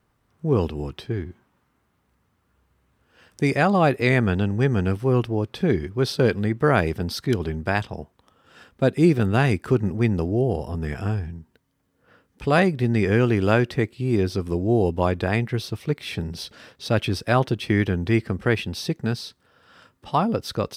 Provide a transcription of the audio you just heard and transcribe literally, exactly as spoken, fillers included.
World War Two. The Allied airmen and women of World War Two were certainly brave and skilled in battle, but even they couldn't win the war on their own. Plagued in the early low-tech years of the war by dangerous afflictions such as altitude and decompression sickness, pilots got